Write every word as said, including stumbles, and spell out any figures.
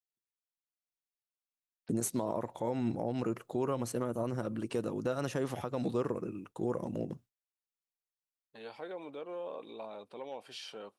بنسمع ارقام عمر الكوره ما سمعت عنها قبل كده، وده انا شايفه حاجه مضره للكوره عموما. هي حاجة مضرة لا- طالما مفيش